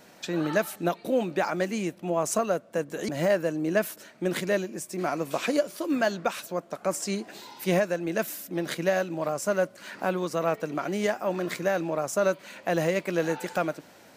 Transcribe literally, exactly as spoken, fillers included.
الملف نقوم بعملية مواصلة تدعيم هذا الملف من خلال الاستماع للضحية، ثم البحث والتقصي في هذا الملف من خلال مراسلة الوزارات المعنية أو من خلال مراسلة الهياكل التي قامت